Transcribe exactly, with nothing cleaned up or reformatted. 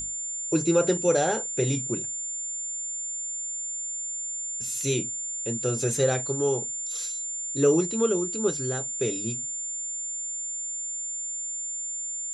Última temporada, película. Sí, entonces era como, lo último, lo último es la película.